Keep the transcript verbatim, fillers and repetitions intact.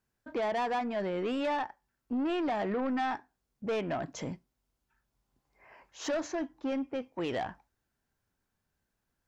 No te hará daño de día, ni la luna de noche. Yo soy quien te cuida.